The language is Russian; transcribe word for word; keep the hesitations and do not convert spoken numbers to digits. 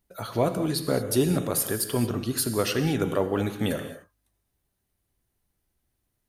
охватывались бы отдельно посредством других соглашений и добровольных мер.